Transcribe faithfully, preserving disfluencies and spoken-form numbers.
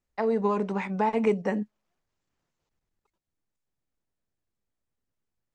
قوي برضو بحبها جدا.